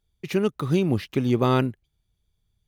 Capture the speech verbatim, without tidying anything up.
یہِ چھُنہٕ کٕہۭنۍ مُشکل یِوان۔